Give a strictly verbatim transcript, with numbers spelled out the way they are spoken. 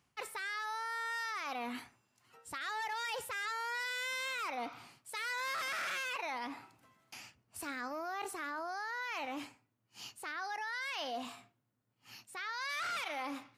Sahur. Sahur, oi, sahur. Sahur. Sahur, sahur. Sahur, oi. Sahur.